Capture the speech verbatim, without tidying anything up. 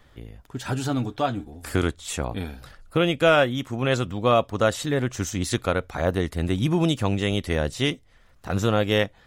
예. 그 자주 사는 것도 아니고. 그렇죠. 예. 그러니까 이 부분에서 누가 보다 신뢰를 줄 수 있을까를 봐야 될 텐데 이 부분이 경쟁이 돼야지 단순하게